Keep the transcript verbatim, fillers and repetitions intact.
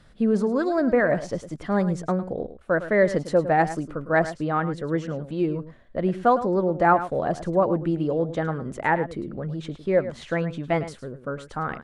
He was a little embarrassed as to telling his uncle, for affairs had so vastly progressed beyond his original view that he felt a little doubtful as to what would be the old gentleman's attitude when he should hear of the strange events for the first time.